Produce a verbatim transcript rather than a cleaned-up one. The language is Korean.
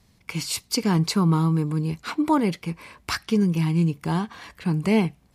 그게 쉽지가 않죠. 마음의 문이 한 번에 이렇게 바뀌는 게 아니니까. 그런데